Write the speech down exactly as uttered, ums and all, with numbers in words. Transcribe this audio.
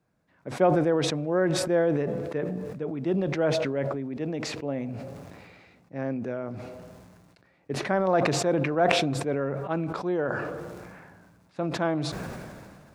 I felt that there were some words there that, that, that we didn't address directly, we didn't explain. And uh, it's kind of like a set of directions that are unclear. Sometimes